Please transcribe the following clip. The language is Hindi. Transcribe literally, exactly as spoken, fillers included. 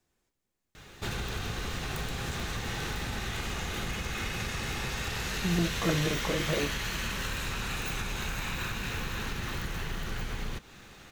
बिल्कुल बिल्कुल भाई।